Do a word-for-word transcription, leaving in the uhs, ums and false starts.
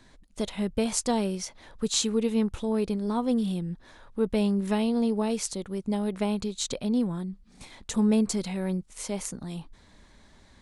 that her best days, which she would have employed in loving him, were being vainly wasted with no advantage to anyone, tormented her incessantly.